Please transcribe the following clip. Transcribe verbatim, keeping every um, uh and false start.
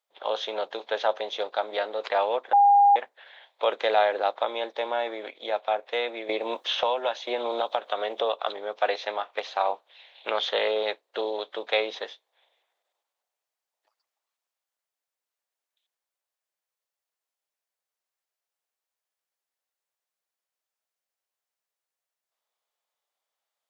o si no te gustó esa pensión cambiándote a otra, porque la verdad para mí el tema de vivir, y aparte de vivir solo así en un apartamento, a mí me parece más pesado. No sé, tú, tú qué dices.